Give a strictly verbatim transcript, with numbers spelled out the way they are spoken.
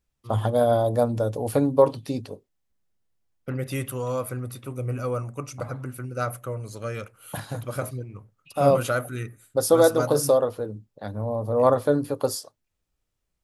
فحاجة جامدة. وفيلم برضو تيتو. فيلم تيتو، اه فيلم تيتو جميل قوي. انا ما كنتش بحب الفيلم ده على فكره وانا صغير، كنت بخاف منه اه مش عارف ليه. بس هو بس بيقدم بعدين قصة ورا الفيلم، يعني هو ورا الفيلم فيه قصة.